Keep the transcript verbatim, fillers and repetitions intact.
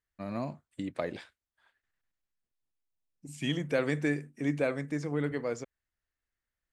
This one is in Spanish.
No, no, y paila. Sí, literalmente, literalmente eso fue lo que pasó.